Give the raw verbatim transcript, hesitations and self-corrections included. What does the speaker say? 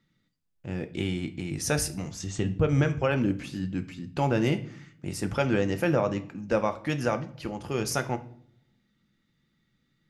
Euh, et, et ça, c'est bon, c'est c'est le p- même problème depuis, depuis tant d'années, mais c'est le problème de la N F L d'avoir des, d'avoir que des arbitres qui ont entre cinquante